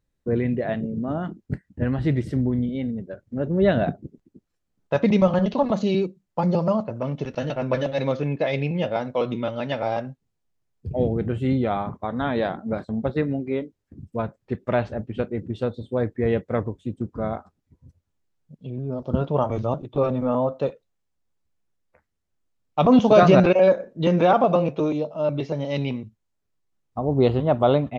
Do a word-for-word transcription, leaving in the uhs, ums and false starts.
Belinda anime dan masih disembunyiin gitu. Menurutmu ya nggak? Tapi di manganya itu kan masih panjang banget kan Bang ceritanya kan banyak yang dimasukin ke animenya kan kalau di manganya kan. Oh gitu sih ya, karena ya nggak sempet sih mungkin buat di press episode-episode sesuai biaya produksi juga. Iya, padahal itu rame banget itu anime A O T. Abang suka Suka nggak? genre genre apa Bang itu ya, eh, biasanya anime? Aku biasanya paling